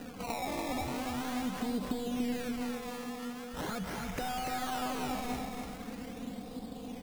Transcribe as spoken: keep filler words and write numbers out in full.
حتى